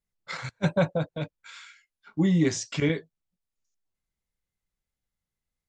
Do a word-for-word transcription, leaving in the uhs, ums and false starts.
Oui, est-ce que